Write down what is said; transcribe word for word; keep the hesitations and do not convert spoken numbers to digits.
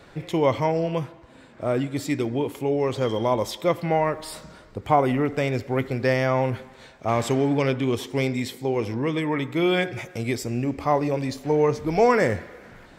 To a home, uh, you can see the wood floors has a lot of scuff marks. The polyurethane is breaking down. Uh, so what we're gonna do is screen these floors really, really good and get some new poly on these floors. Good morning.